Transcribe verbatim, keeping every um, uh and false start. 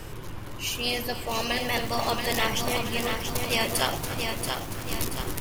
She is a former member of the National Youth Theatre.